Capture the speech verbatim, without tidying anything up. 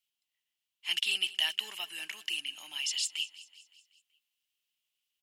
Hän kiinnittää turvavyön rutiininomaisesti.